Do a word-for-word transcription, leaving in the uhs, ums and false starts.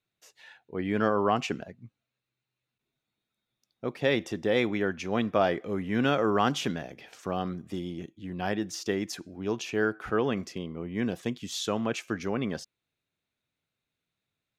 Oyuna Aranchameg. Okay, today we are joined by Oyuna Aranchameg from the United States wheelchair curling team. Oyuna, thank you so much for joining us.